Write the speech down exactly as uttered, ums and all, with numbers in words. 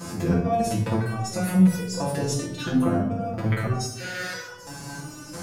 Der ist ein Podcaster von Face of Destiny, True Crime Podcast.